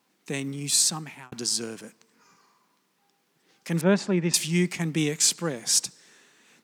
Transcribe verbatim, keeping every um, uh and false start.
then you somehow deserve it. Conversely, this view can be expressed